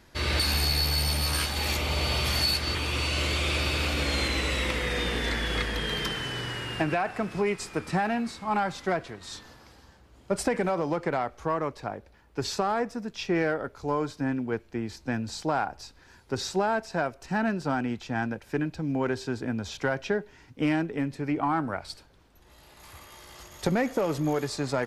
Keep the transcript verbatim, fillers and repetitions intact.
And that completes the tenons on our stretchers. Let's take another look at our prototype. The sides of the chair are closed in with these thin slats. The slats have tenons on each end that fit into mortises in the stretcher and into the armrest. To make those mortises, I